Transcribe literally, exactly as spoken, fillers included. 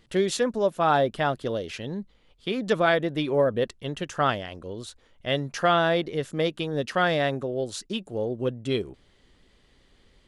To simplify calculation, he divided the orbit into triangles and tried if making the triangles equal would do.